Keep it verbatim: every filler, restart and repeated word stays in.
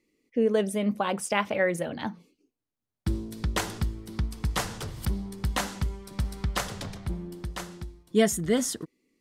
who lives in Flagstaff, Arizona. Yes, this